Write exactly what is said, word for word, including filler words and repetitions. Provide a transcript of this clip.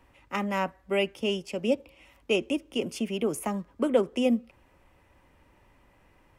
Anna Brekey cho biết, để tiết kiệm chi phí đổ xăng, bước đầu tiên